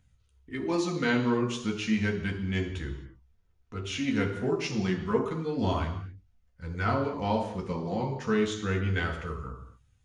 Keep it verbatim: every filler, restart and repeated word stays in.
It was a man-roach that she had bitten into, but she had fortunately broken the line, and now went off with a long trace dragging after her.